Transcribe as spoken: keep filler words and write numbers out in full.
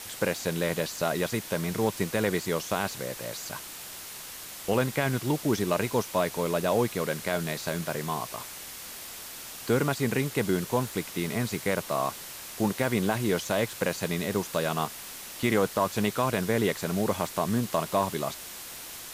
Expressen-lehdessä ja sittemmin Ruotsin televisiossa S V T:ssä. Olen käynyt lukuisilla rikospaikoilla ja oikeudenkäynneissä ympäri maata. Törmäsin Rinkebyn konfliktiin ensi kertaa, kun kävin lähiössä Expressenin edustajana kirjoittaakseni kahden veljeksen murhasta Myntan kahvilasta.